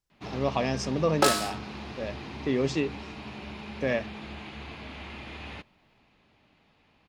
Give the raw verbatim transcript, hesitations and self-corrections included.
他说好像什么都很简单，对，这游戏，对。